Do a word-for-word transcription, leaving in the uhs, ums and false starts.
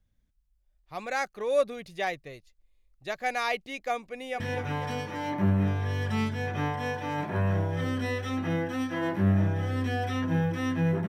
हमरा क्रोध उठि जाइत अछि जखन आईटी कंपनी अपन